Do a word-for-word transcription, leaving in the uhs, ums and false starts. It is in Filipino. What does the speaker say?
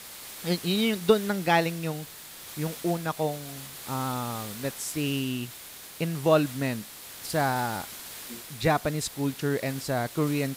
yun yung doon nang galing yung yung una kong uh, let's say involvement sa Japanese culture and sa Korean